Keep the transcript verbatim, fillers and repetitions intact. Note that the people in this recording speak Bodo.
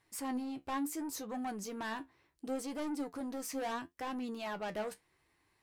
सानि बांसिन सुबुं अनजिमा द'जिदाइन जौखोन्दोसोआ गामिनि आबादाव